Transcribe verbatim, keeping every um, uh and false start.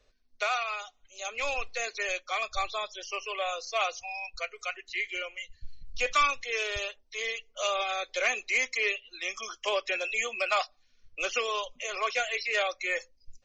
다 냠뇨 때에 강 강사스 소소라 사송 간두 간두 지게미 제탄게 디 드렌 디게 링구 토테는 이유면나 그래서 로샤 에시아게